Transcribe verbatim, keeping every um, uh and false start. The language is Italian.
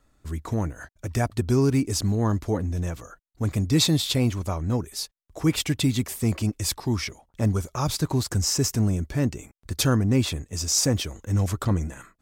every corner, adaptability is more important than ever. When conditions change without notice, quick strategic thinking is crucial. And with obstacles consistently impending, determination is essential in overcoming them.